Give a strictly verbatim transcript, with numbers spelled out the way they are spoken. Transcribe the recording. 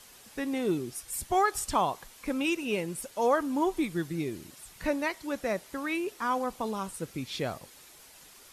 the news, sports talk, comedians, or movie reviews. Connect with that three-hour philosophy show.